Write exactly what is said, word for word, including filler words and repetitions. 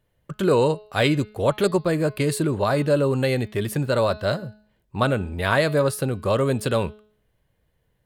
కోర్టులో ఐదు కోట్లకు పైగా కేసులు వాయిదాలో ఉన్నాయని తెలిసిన తర్వాత మన న్యాయ వ్యవస్థను గౌరవించడం